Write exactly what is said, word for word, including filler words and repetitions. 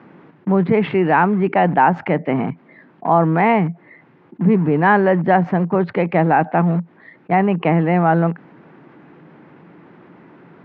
मुझे श्री राम जी का दास कहते हैं और मैं भी बिना लज्जा संकोच के कहलाता हूँ, यानी कहने वालों